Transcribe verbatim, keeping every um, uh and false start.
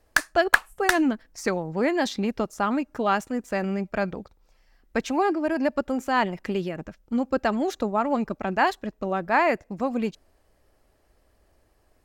ценно. Все, вы нашли тот самый классный ценный продукт. Почему я говорю для потенциальных клиентов? Ну, потому что воронка продаж предполагает вовлечение